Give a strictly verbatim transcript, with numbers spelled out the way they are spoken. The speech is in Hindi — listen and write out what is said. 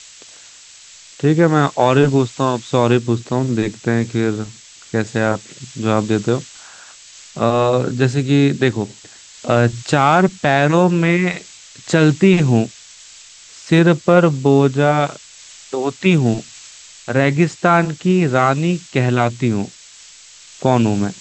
ठीक है, मैं और ही पूछता हूँ आपसे, और ही पूछता हूँ, देखते हैं फिर कैसे आप जवाब देते हो। अ, जैसे कि देखो, अ, चार पैरों में चलती हूँ, सिर पर बोझा ढोती हूँ, रेगिस्तान की रानी कहलाती हूँ। कौन हूं मैं?